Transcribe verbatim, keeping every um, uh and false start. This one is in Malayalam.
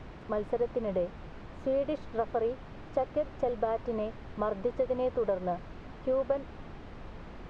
മത്സരത്തിനിടെ സ്വീഡിഷ് റഫറി ചക്കർ ചെൽബാറ്റിനെ മർദ്ദിച്ചതിനെ തുടർന്ന് ക്യൂബൻ